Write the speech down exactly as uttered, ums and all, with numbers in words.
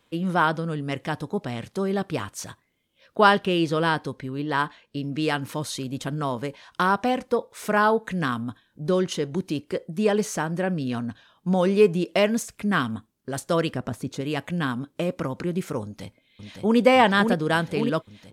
invadono il mercato coperto e la piazza. Qualche isolato più in là, in via Anfossi diciannove, ha aperto Frau Knam, dolce boutique di Alessandra Mion, moglie di Ernst Knam. La storica pasticceria Knam è proprio di fronte. Un'idea nata durante il lockdown.